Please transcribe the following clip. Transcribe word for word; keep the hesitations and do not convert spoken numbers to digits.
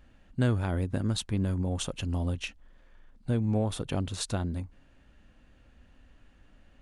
No, Harry, there must be no more such a knowledge, no more such understanding.